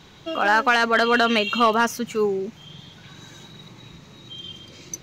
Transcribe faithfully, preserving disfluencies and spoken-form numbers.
कला कला बड़ बड़ मेघ भासुचु।